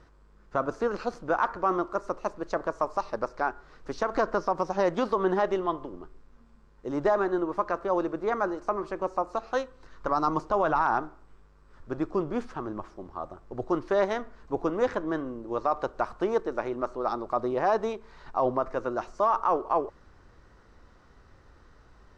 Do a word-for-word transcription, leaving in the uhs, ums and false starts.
فبتصير الحسبة أكبر من قصة حسبة شبكة الصرف الصحي. بس كان في الشبكة الصرف الصحية جزء من هذه المنظومة اللي دائما انه بفكر فيها، واللي بده يعمل يصمم شبكة الصرف الصحي طبعا على المستوى العام بده يكون بيفهم المفهوم هذا، وبكون فاهم، بكون ماخذ من وزارة التخطيط إذا هي المسؤولة عن القضية هذه، أو مركز الإحصاء، أو أو